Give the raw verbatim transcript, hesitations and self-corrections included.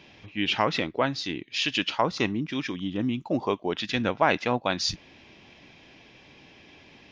与朝鲜关系是指朝鲜民主主义人民共和国之间的外交关系。